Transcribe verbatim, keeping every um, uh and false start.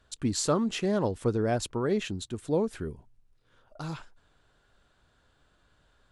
be some channel for their aspirations to flow through. Ah.